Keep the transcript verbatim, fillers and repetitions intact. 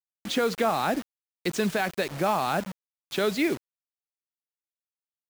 chose God. It's in fact that God chose you.